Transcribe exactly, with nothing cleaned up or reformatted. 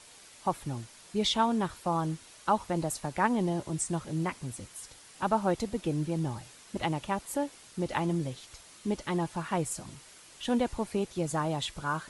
Hoffnung. Wir schauen nach vorn, auch wenn das Vergangene uns noch im Nacken sitzt. Aber heute beginnen wir neu. Mit einer Kerze, mit einem Licht, mit einer Verheißung. Schon der Prophet Jesaja sprach